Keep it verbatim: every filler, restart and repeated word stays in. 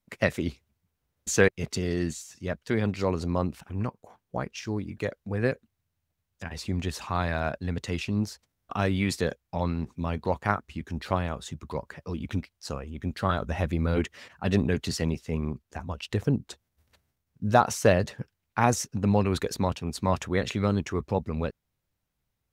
heavy. So it is, yeah, three hundred dollars a month. I'm not quite sure what you get with it. I assume just higher limitations. I used it on my Grok app. You can try out Super Grok, or you can, sorry, you can try out the heavy mode. I didn't notice anything that much different. That said, as the models get smarter and smarter, we actually run into a problem where